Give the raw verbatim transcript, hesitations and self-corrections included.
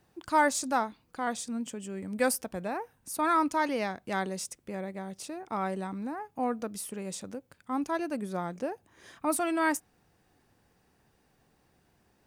karşıda, karşının çocuğuyum. Göztepe'de. Sonra Antalya'ya yerleştik bir ara gerçi ailemle. Orada bir süre yaşadık. Antalya da güzeldi. Ama sonra üniversite